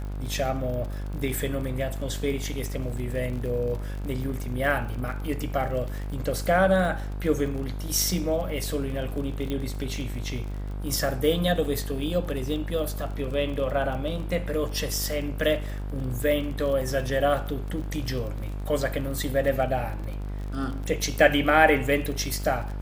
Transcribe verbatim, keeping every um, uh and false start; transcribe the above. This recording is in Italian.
diciamo dei fenomeni atmosferici che stiamo vivendo negli ultimi anni, ma io ti parlo, in Toscana piove moltissimo e solo in alcuni periodi specifici. In Sardegna, dove sto io, per esempio, sta piovendo raramente, però c'è sempre un vento esagerato tutti i giorni, cosa che non si vedeva da anni. Ah. Cioè, città di mare, il vento ci sta,